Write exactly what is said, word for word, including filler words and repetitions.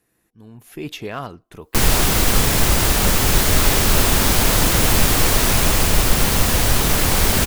Non fece altro che...